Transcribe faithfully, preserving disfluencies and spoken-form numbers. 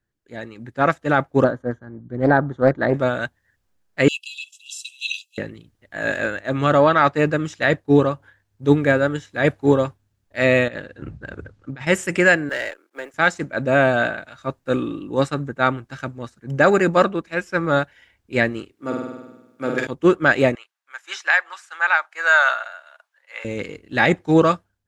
يعني بتعرف تلعب كورة اساسا، بنلعب بشوية لعيبة اي يعني. آه، آه، مروان عطية ده مش لعيب كورة، دونجا ده مش لعيب كورة. آه، بحس كده ان ما ينفعش يبقى ده خط الوسط بتاع منتخب مصر. الدوري برضو تحس ما يعني ما ما بيحطوه ما يعني ما فيش لاعب نص ملعب كده، آه، لعيب كورة.